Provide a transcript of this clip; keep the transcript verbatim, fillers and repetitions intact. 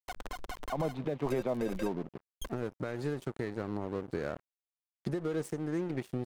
Ama cidden çok heyecan verici olurdu. Evet, bence de çok heyecanlı olurdu ya. Bir de böyle senin dediğin gibi şimdi